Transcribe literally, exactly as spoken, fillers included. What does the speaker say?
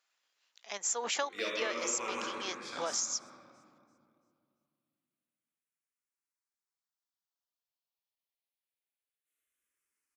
And social media is making it worse.